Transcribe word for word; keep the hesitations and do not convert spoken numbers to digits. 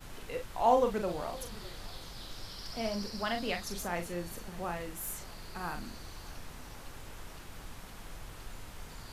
all over the world. And one of the exercises was um,